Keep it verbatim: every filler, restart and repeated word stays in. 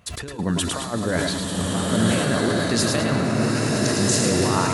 Pilgrim's Progress. The man that left his family didn't say why.